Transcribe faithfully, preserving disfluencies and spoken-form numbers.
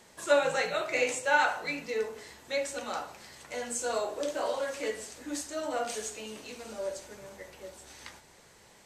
So I was like, okay, stop, redo, mix them up. And so with the older kids who still love this game, even though it's for younger kids,